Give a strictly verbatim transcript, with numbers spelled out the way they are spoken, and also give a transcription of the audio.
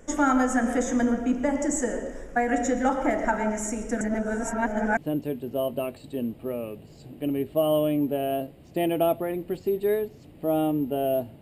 Farmers and fishermen would be better served by Richard Lockhead having a seat on the sensor dissolved oxygen probes. We're going to be following the standard operating procedures from the